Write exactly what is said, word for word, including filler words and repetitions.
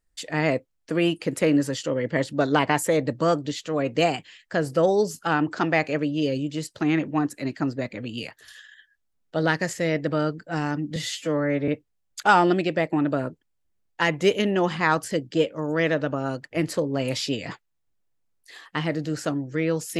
I had three containers of strawberry pears, but like I said, the bug destroyed that because those um, come back every year. You just plant it once and it comes back every year. But like I said, the bug um, destroyed it. Oh, let me get back on the bug. I didn't know how to get rid of the bug until last year. I had to do some real serious